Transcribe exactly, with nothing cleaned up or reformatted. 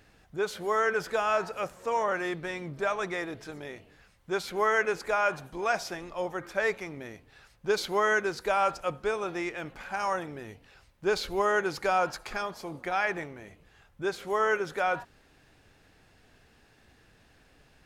This word is God's authority being delegated to me. This word is God's blessing overtaking me. This word is God's ability empowering me. This word is God's counsel guiding me. This word is God's